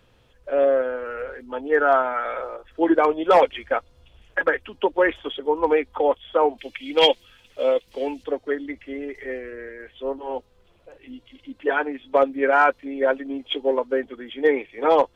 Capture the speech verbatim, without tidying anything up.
eh, in maniera fuori da ogni logica. E beh, tutto questo secondo me cozza un pochino eh, contro quelli che eh, sono i, i piani sbandierati all'inizio con l'avvento dei cinesi, no?